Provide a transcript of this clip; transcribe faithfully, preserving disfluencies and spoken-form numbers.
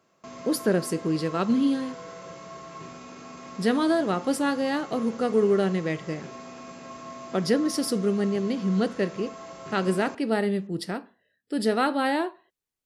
उस तरफ से कोई जवाब नहीं आया। जमादार वापस आ गया और हुक्का गुड़गुड़ाने बैठ गया। और जब मिस्टर सुब्रमण्यम ने हिम्मत करके कागजात के बारे में पूछा तो जवाब आया